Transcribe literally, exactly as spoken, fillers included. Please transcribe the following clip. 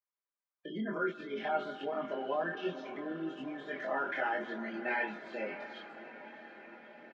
The university houses one of the largest blues music archives in the United States.